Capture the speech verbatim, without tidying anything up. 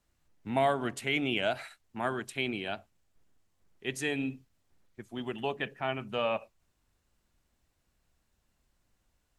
Mauritania, Mauritania. It's in, if we would look at kind of the